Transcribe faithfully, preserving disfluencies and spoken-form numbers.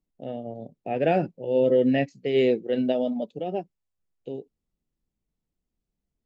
आगरा और next day Vrindavan Mathura का। तो